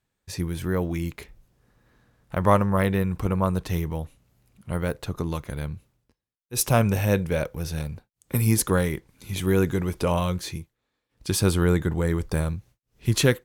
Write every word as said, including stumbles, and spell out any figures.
He was real weak. I brought him right in, put him on the table. Our vet took a look at him. This time the head vet was in, and he's great. He's really good with dogs. He just has a really good way with them. He checked